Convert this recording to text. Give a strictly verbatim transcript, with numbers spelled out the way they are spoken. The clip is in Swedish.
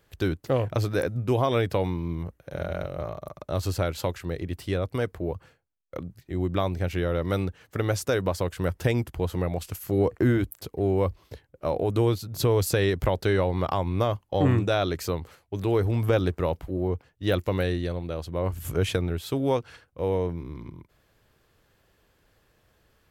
ut. Ja. Alltså det, då handlar det inte om eh, alltså så här, saker som jag irriterat mig på. Jo, ibland kanske gör det, men för det mesta är det bara saker som jag tänkt på som jag måste få ut, och, och då så säger, pratar jag med Anna om mm. det liksom, och då är hon väldigt bra på att hjälpa mig genom det, och så bara, varför känner du så? Och